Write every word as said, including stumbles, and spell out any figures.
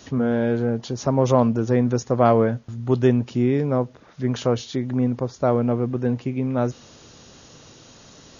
że, czy samorządy zainwestowały w budynki, no w większości gmin powstały nowe budynki gimnazjum.